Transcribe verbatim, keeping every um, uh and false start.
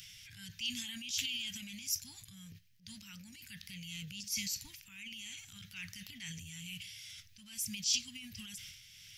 तीन हरा मिर्च ले लिया था मैंने, इसको दो भागों में कट कर लिया है, बीच से उसको फाड़ लिया है और काट करके डाल दिया है। तो बस मिर्ची को भी हम थोड़ा